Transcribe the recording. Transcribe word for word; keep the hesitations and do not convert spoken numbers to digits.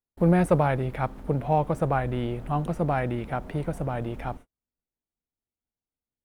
คุณแม่สบายดีครับคุณพ่อก็สบายดีน้องก็สบายดีครับพี่ก็สบายดีครับ